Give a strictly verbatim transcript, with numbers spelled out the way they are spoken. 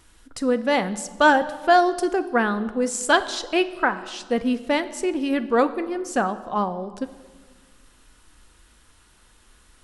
to advance, but fell to the ground with such a crash that he fancied he had broken himself all to